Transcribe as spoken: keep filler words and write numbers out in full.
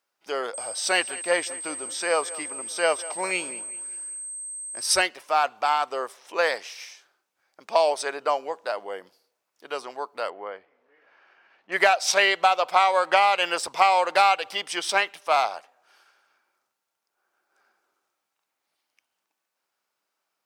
their uh, sanctification through themselves, keeping themselves clean and sanctified by their flesh. And Paul said it don't work that way. It doesn't work that way. You got saved by the power of God, and it's the power of God that keeps you sanctified.